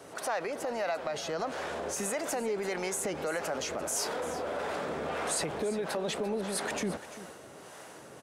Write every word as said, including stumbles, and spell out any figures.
Kutay Bey'i tanıyarak başlayalım. Sizleri tanıyabilir miyiz, sektörle tanışmanız? Sektörle tanışmamız biz küçük